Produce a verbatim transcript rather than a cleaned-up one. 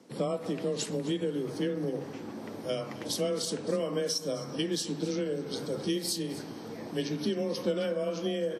Rezultati, kao što smo videli u filmu, osvajali su prva mesta, bili su državni reprezentativci, međutim ono što je najvažnije,